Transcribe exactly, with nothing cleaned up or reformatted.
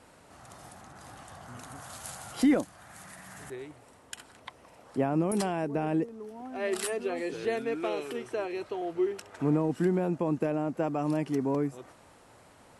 Qui on? Il y en a un dans, dans les... Hey man, j'aurais jamais pensé que ça aurait tombé. Moi non plus man, pis on était allé en tabarnak les boys.